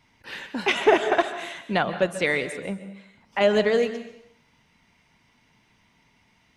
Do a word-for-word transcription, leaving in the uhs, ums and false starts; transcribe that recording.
No, but seriously, I literally